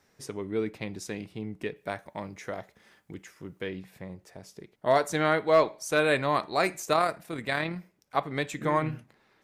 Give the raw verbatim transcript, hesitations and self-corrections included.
So we're really keen to see him get back on track, which would be fantastic. All right, Simo. Well, Saturday night, late start for the game up at Metricon. Mm.